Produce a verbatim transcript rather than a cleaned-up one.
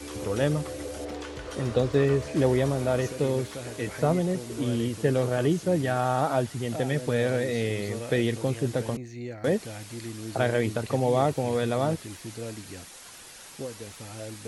sin problema. Entonces le voy a mandar estos exámenes y se los realiza. Ya al siguiente mes puede eh, pedir consulta con vez para revisar cómo va, cómo va el avance.